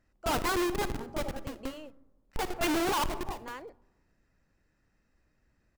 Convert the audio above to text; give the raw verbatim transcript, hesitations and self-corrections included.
ก่อนหน้านี้เพื่อนของตัวปกติดีใครจะไปรู้หรอคนที่แบบนั้น